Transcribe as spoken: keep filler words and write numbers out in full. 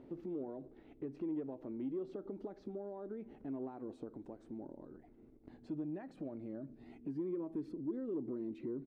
the femoral, it's going to give off a medial circumflex femoral artery and a lateral circumflex femoral artery. So the next one here is going to give off this weird little branch here